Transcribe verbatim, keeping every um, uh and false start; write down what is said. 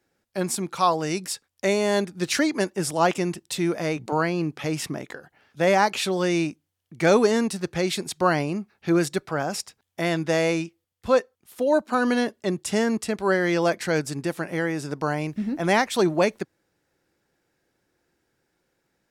and some colleagues, and the treatment is likened to a brain pacemaker. They actually go into the patient's brain who is depressed, and they put four permanent and ten temporary electrodes in different areas of the brain, mm-hmm. and they actually wake the